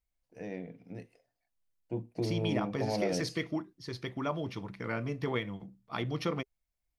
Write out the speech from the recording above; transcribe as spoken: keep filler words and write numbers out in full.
Eh, ¿tú, Sí, mira, tú pues es cómo lo que se ves? especula, se especula mucho porque realmente, bueno, hay mucho